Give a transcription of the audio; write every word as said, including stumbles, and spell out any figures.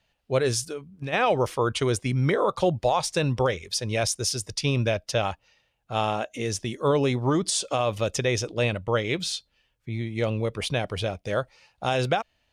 what is now referred to as the Miracle Boston Braves. And yes, this is the team that uh, uh, is the early roots of uh, today's Atlanta Braves, for you young whippersnappers out there. Uh, is about